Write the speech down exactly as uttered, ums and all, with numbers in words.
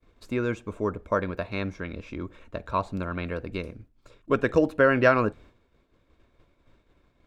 Steelers before departing with a hamstring issue that cost him the remainder of the game. With the Colts bearing down on the